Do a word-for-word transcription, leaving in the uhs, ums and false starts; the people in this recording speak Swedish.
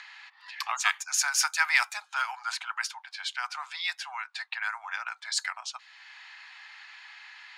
Okay. Så, att, så, så att jag vet inte om det skulle bli stort i Tyskland. Jag tror vi tror, tycker det är roligare än tyskarna. Så.